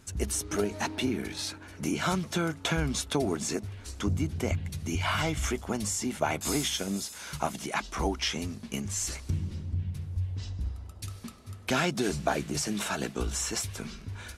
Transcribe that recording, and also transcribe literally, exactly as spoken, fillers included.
its prey appears, the hunter turns towards it to detect the high-frequency vibrations of the approaching insect. Guided by this infallible system,